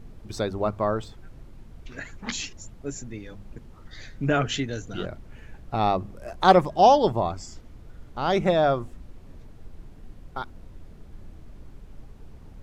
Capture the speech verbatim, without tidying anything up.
besides wet bars? Jeez, listen to you. No, she does not. Yeah. Um, out of all of us, I have... I,